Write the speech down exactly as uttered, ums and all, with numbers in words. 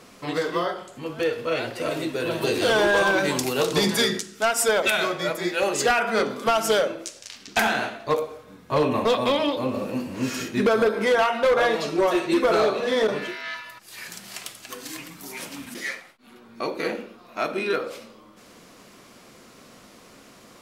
I'm a bet, buddy. I'm a bet, buddy. Tell you better bet. D T. Myself. Go D T. Scotty Pippen. Myself. Oh, hold on. Hold on. You better look again. I know that ain't you, boy. You better look again. Okay. I'll beat up.